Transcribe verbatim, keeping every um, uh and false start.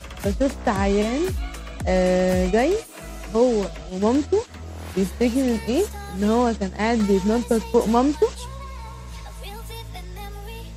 فشفت عيان آه جاي هو ومامته بيشتكي من ايه؟ ان هو كان قاعد بيتنطط فوق مامته